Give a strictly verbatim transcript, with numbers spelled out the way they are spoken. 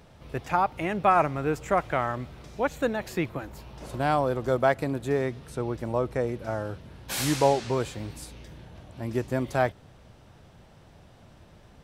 The top and bottom of this truck arm. What's the next sequence? So now it'll go back in the jig so we can locate our U-bolt bushings and get them tacked.